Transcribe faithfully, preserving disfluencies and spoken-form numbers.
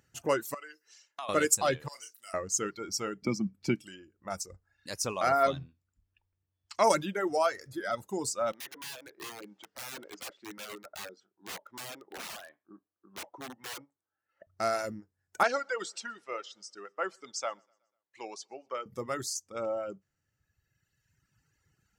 It's quite funny, oh, but it's hilarious. Iconic now, so it, so it doesn't particularly matter. That's a lot um, of fun. Oh, and do you know why? Yeah, of course, uh, Mega Man in Japan is actually known as Rockman or Rockman. Um, I heard there was two versions to it. Both of them sound plausible. The the most uh,